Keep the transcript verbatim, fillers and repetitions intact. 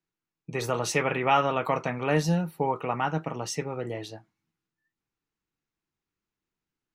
Des de la seva arribada a la cort anglesa fou aclamada per la seva bellesa.